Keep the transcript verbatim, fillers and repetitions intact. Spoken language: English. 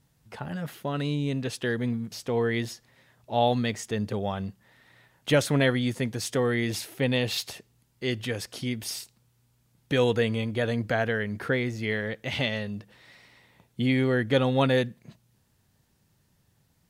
kind of funny and disturbing stories all mixed into one. Just whenever you think the story is finished, it just keeps building and getting better and crazier, and you are going to want to